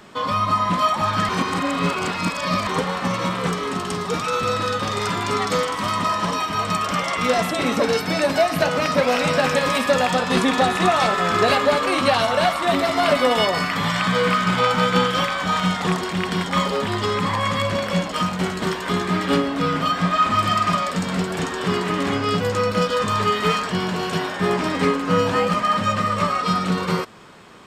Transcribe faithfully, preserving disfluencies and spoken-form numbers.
Y así se despiden de esta gente bonita que ha visto la participación de la cuadrilla Horacio Camargo.